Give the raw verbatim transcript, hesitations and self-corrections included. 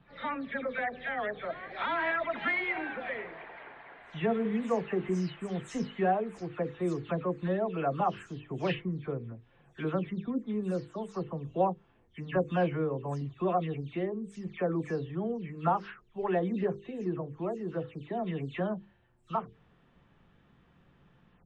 Content of their character. I have a dream today. Bienvenue dans cette émission spéciale consacrée au cinquantenaire de la marche sur Washington. Le vingt-huit août mille neuf cent soixante-trois, une date majeure dans l'histoire américaine puisqu'à l'occasion d'une marche pour la liberté et les emplois des Africains américains, marche